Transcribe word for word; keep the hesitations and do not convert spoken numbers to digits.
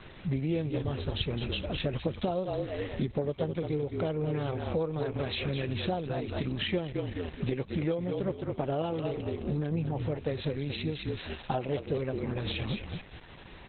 viviendo más hacia los, hacia los costados, y por lo tanto hay que buscar una forma de racionalizar la distribución de los kilómetros para darle una misma oferta de servicios al resto de la población.